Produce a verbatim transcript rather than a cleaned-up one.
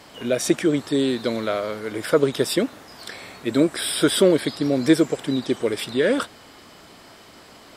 la sécurité dans la, les fabrications. Et donc ce sont effectivement des opportunités pour les filières.